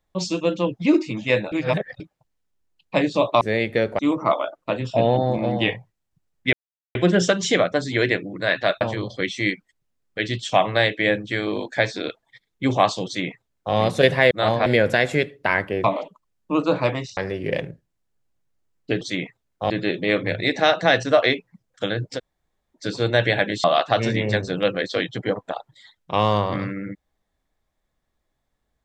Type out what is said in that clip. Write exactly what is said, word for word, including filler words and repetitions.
十分钟又停电了，对吧？他就说啊，这一个关就好了，他就很嗯也哦哦也不是生气吧，但是有一点无奈，他他就哦回去回去床那边就开始又划手机，哦，嗯，所以他也那他哦没有再去打给不是还没洗管理员手机，哦对对，没有没有，因为他他也知道，诶，可能这只是那边还没好啦，他自己这样子嗯认为，所以就不用打，哦嗯，